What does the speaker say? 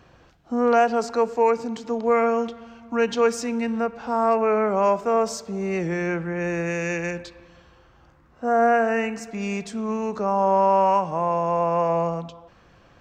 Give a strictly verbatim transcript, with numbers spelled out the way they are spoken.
Let us go forth into the world, rejoicing in the power of the Spirit. Thanks be to God.